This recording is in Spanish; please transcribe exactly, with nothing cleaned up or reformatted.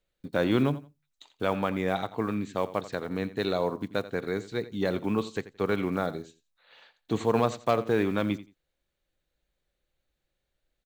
treinta y uno, la humanidad ha colonizado parcialmente la órbita terrestre y algunos sectores lunares. Tú formas parte de una misión